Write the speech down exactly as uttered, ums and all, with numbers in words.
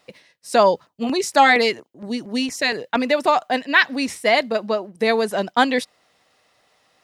So when we started, we we said, I mean, there was all, and not we said, but but there was an understanding